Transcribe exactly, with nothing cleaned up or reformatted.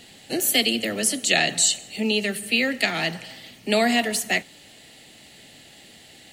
In the city there was a judge who neither feared God nor had respect